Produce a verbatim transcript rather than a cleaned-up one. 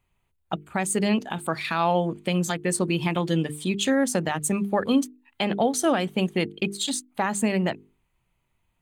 a precedent for how things like this will be handled in the future. So that's important. And also, I think that it's just fascinating that